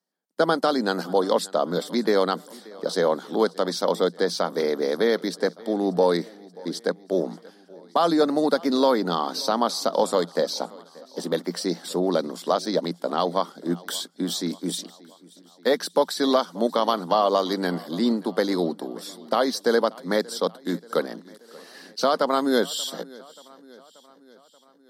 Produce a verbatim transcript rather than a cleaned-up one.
Tämän talinan voi ostaa myös videona, ja se on luettavissa osoitteessa double-u double-u double-u piste puluboy piste pum. Paljon muutakin loinaa samassa osoitteessa. Esimerkiksi suulennuslasi ja mittanauha yksi yhdeksän yhdeksän. Xboxilla mukavan vaarallinen lintupeliuutuus. Taistelevat metsot ykkönen. Saatavana myös